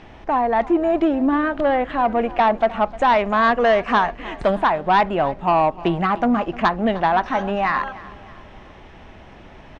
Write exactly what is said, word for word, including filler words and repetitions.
ตายแล้วที่นี่ดีมากเลยค่ะบริการประทับใจมากเลยค่ะสงสัยว่าเดี๋ยวพอปีหน้าต้องมาอีกครั้งหนึ่งแล้วล่ะค่ะเนี่ย